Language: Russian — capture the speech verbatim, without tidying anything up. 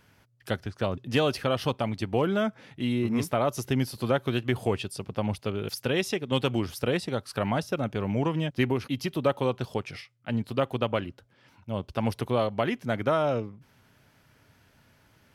как ты сказал, делать хорошо там, где больно, и mm-hmm. не стараться стремиться туда, куда тебе хочется, потому что в стрессе, ну, ты будешь в стрессе, как скрам-мастер на первом уровне, ты будешь идти туда, куда ты хочешь, а не туда, куда болит. Вот, потому что куда болит, иногда